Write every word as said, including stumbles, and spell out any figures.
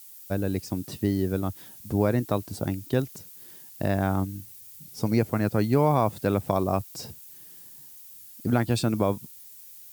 eller liksom tvivel, då är det inte alltid så enkelt. Eh, som erfarenhet har jag haft i alla fall att ibland kan jag känna bara,